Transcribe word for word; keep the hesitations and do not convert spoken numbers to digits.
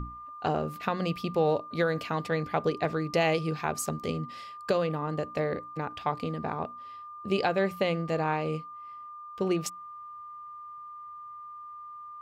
of how many people you're encountering probably every day who have something going on that they're not talking about. The other thing that I believe